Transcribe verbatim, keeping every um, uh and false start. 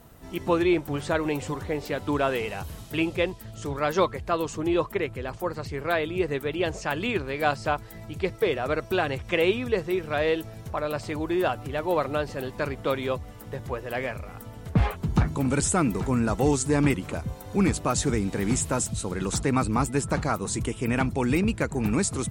y podría impulsar una insurgencia duradera. Blinken subrayó que Estados Unidos cree que las fuerzas israelíes deberían salir de Gaza y que espera ver planes creíbles de Israel para la seguridad y la gobernanza en el territorio después de la guerra. Conversando con La Voz de América, un espacio de entrevistas sobre los temas más destacados y que generan polémica con nuestros